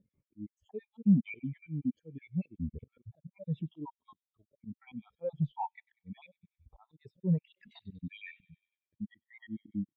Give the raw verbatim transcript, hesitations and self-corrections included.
이 살균, 멸균 처리를 해야 되는데 하지만 실제로 그 독감을 사용할 수 없기 때문에 당연히 소변에 끼게 되는데 근데 그